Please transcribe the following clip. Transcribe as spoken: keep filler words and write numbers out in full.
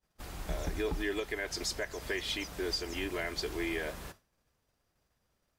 Uh, you'll, you're looking at some speckle-faced sheep, uh, some ewe lambs that we uh,